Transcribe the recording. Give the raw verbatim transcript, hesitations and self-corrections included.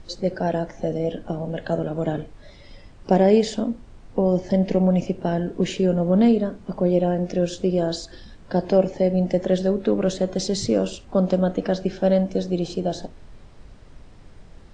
de cara a acceder ao mercado laboral. Para iso, o Centro Municipal Uxío Novoneira acollerá entre os días catorce e vinte e tres de outubro sete sesións con temáticas diferentes dirixidas a